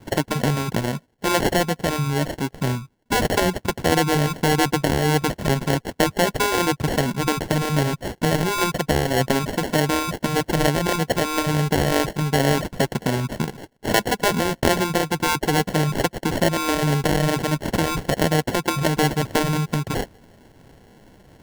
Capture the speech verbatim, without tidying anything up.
second ending better, and the third became less routine. This stage portrayed and demonstrated the value of its concept by thirteen hundred percent within twenty minutes, allowing them to bear evidence for savings from the eleven and the ten million dollars in various cryptocurrencies. Subsequently, Seven was able to return sixty-seven million dollars in its claim for other token holders with earnings interest.